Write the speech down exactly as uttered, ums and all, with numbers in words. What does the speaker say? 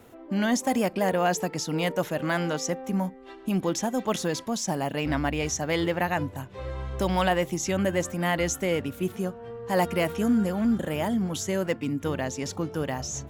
No estaría claro hasta que su nieto Fernando séptimo, impulsado por su esposa la reina María Isabel de Braganza, tomó la decisión de destinar este edificio a la creación de un Real Museo de Pinturas y Esculturas.